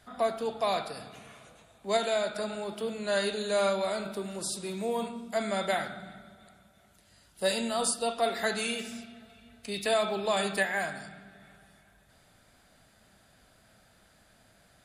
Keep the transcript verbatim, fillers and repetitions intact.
حق تقاته ولا تموتن إلا وأنتم مسلمون أما بعد فإن أصدق الحديث كتاب الله تعالى